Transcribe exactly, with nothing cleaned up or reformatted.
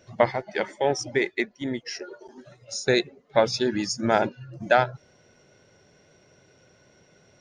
Bahati Alphonse B, Eddie Mico C, Patient Bizimana D.